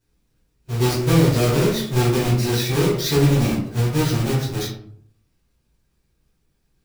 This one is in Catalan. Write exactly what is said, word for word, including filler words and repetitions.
D'aleshores, l'organització s'ha dividit en dos grups de